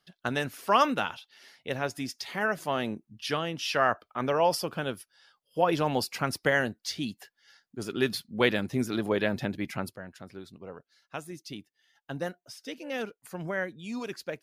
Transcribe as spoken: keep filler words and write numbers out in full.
And then from that, it has these terrifying, giant, sharp, and they're also kind of white, almost transparent teeth, because it lives way down. Things that live way down tend to be transparent, translucent, whatever. Has these teeth. And then sticking out from where you would expect